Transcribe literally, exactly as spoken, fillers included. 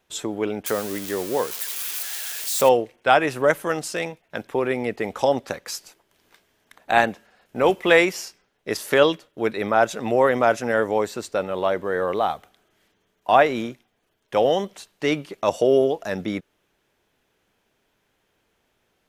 who will in turn read your work. So that is referencing and putting it in context. And no place is filled with imagine, more imaginary voices than a library or a lab. that is, don't dig a hole and be